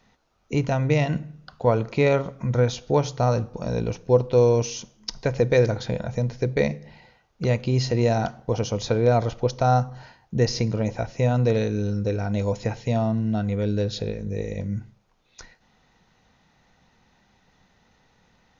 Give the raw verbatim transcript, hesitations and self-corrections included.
y también cualquier respuesta del, de los puertos T C P, de la generación T C P, y aquí sería, pues eso, sería la respuesta de sincronización del, de la negociación a nivel del, de,